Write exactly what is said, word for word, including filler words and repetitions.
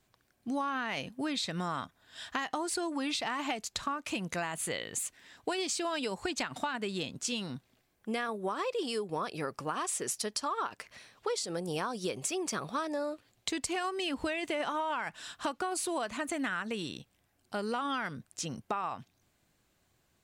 Why? 为什么？ I also wish I had talking glasses. 我也希望有会讲话的眼镜。Now, why do you want your glasses to talk? 为什么你要眼镜讲话呢？ To tell me where they are. 好告诉我它在哪里。Alarm, 警报。